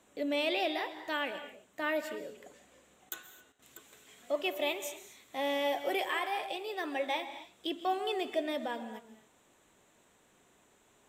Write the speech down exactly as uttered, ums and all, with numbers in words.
ഇത് മേലെയല്ല, താഴെ താഴെ ചെയ്ത് കൊടുക്കാം. ഓക്കെ ഫ്രണ്ട്സ്, ഒരു അര ഇനി നമ്മളുടെ ഈ പൊങ്ങി നിൽക്കുന്ന ഭാഗങ്ങൾ